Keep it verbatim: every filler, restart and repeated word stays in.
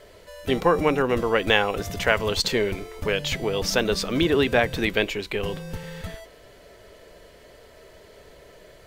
The important one to remember right now is the Traveler's Tune, which will send us immediately back to the Adventurers Guild.